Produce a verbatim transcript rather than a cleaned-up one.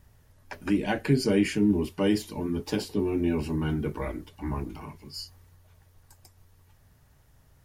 The accusation was based on the testimony of Amanda Brandt, among others.